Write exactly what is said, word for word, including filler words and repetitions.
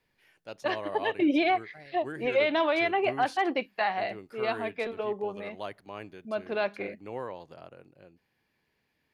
That's not our audience. ये we're, we're here ये to, ना वही है ना कि असर दिखता है यहाँ के लोगों में, like-minded, मथुरा के, to ignore all that and and